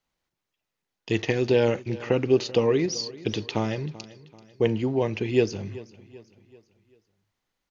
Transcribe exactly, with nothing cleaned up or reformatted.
They tell their incredible stories at a time when you want to hear them.